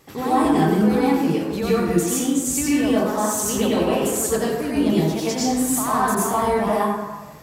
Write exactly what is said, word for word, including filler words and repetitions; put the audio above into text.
Lining in Grandview, your boutique Studio Plus suite awaits with a premium kitchen, spa-inspired bath,